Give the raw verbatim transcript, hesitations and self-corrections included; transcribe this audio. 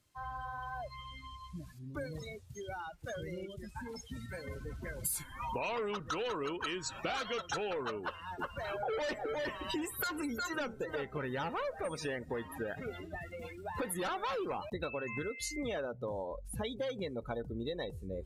Barudoru is Bagatoru. おいおい、必殺いちだって。え、これやばいかもしれん、こいつ。こいつやばいわ。てかこれグルキシニアだと最大限の火力見れないですね。